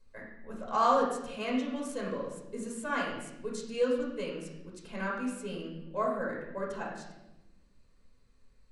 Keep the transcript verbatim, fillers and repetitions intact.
with all its tangible symbols, is a science which deals with things which cannot be seen or heard or touched.